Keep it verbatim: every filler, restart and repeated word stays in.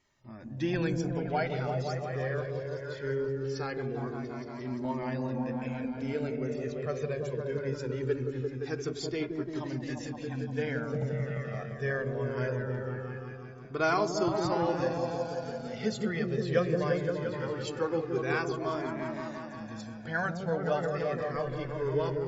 uh, dealings at the White House there to Sagamore in Long Island and dealing with his presidential duties, and even heads of state would come and visit him there, uh, there in Long Island. But I also saw the, the history of his young life, how he struggled with asthma, and his parents were wealthy, and how he grew up